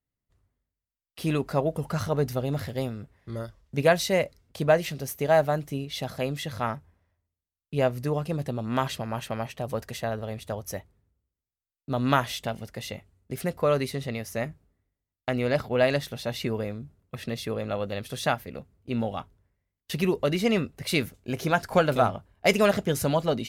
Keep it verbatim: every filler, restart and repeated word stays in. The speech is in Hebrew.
כאילו, קרו כל כך הרבה דברים אחרים. מה? בגלל שקיבלתי שם את הסתירה, הבנתי שהחיים שלך יעבדו רק אם אתה ממש ממש ממש תעבוד קשה על הדברים שאתה רוצה. ממש תעבוד קשה. לפני כל אודישן שאני עושה, אני הולך אולי לשלושה שיעורים, או שני שיעורים לעבוד עליהם, שלושה אפילו, עם מורה. שכאילו, אודישנים, תקשיב, לכמעט כל דבר. הייתי גם הולך לפרסומות לאודישן.